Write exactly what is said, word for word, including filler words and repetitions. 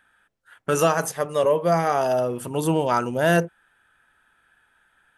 كذا واحد صاحبنا رابع آه، في نظم ومعلومات.